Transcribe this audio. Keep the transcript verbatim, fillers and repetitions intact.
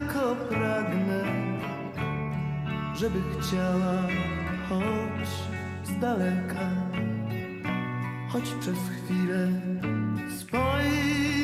Tylko pragnę, żeby chciała, choć z daleka, choć przez chwilę spojrzeć.